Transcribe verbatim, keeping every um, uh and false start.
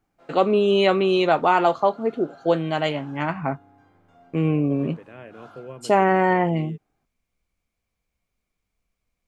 ก็มีมีแบบว่าเราเข้าไม่ถูกคนอะไรอย่างเงี้ยค่ะอืมเป็นไปได้เนาะเพราะว่ามันใช่เป็นของที่